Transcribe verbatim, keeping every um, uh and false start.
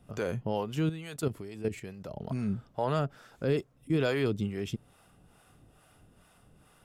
对哦，就是因为政府也一直在宣导嘛。嗯，好，那哎、欸，越来越有警觉性。